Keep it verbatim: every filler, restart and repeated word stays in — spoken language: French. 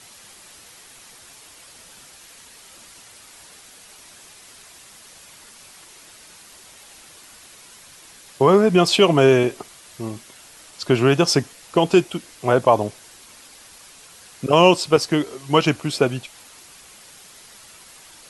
Ouais, ouais, bien sûr, mais hmm. Ce que je voulais dire, c'est que quand t'es tout... Ouais, pardon. Non, c'est parce que moi j'ai plus l'habitude.